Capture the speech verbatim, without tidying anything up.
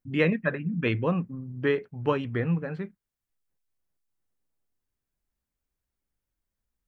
Dia ini tadinya boyband, be- boy band bukan sih?